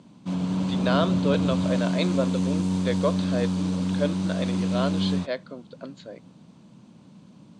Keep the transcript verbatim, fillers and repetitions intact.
Die Namen deuten auf eine Einwanderung der Gottheiten und könnten eine iranische Herkunft anzeigen.